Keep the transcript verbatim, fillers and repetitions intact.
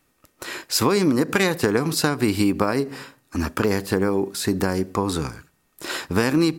Svojim nepriateľom sa vyhýbaj a na priateľov si daj pozor. Verný